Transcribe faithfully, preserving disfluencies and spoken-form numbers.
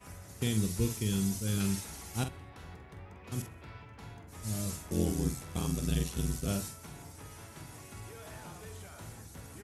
came the bookends, and I, I'm uh, forward combinations. That